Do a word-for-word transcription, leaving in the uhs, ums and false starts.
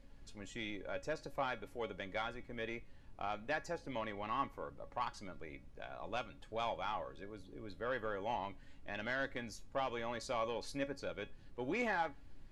When she uh, testified before the Benghazi Committee, uh, that testimony went on for approximately uh, eleven, twelve hours. It was, it was very, very long, and Americans probably only saw little snippets of it. But we have